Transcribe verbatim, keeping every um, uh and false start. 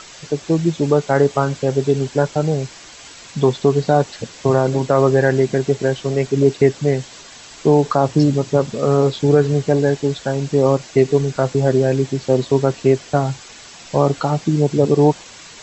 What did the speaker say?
कह सकते हो कि सुबह साढ़े पाँच छह बजे निकला था मैं दोस्तों के साथ, थोड़ा लूटा वगैरह लेकर के फ्रेश होने के लिए खेत में। तो काफी मतलब अ, सूरज निकल रहे थे उस टाइम पे, और खेतों में काफी हरियाली थी, सरसों का खेत था। और काफी मतलब रोड